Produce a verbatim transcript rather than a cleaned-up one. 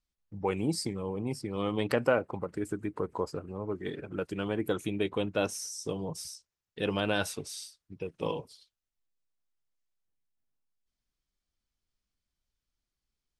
Buenísimo, buenísimo. Me me encanta compartir este tipo de cosas, ¿no? Porque en Latinoamérica, al fin de cuentas, somos hermanazos de todos.